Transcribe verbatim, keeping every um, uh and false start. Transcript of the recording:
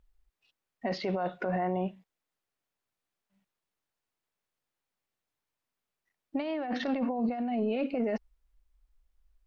ऐसी बात तो है नहीं। नहीं, एक्चुअली हो गया ना ये कि जैसे